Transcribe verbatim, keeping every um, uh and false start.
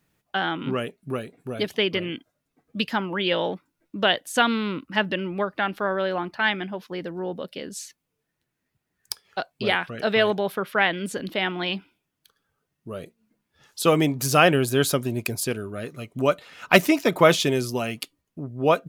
Um, right, right, right. If they didn't right. become real, but some have been worked on for a really long time, and hopefully the rule book is, uh, right, yeah, right, available right. for friends and family. Right. So, I mean, designers, there's something to consider, right? Like what, I think the question is like, what